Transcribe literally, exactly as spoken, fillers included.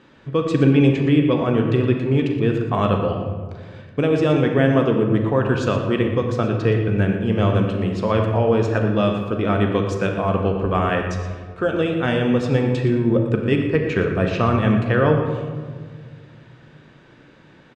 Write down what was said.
Books you've been meaning to read while on your daily commute with Audible. When I was young, my grandmother would record herself reading books onto tape and then email them to me, so I've always had a love for the audiobooks that Audible provides. Currently, I am listening to The Big Picture by Sean M. Carroll.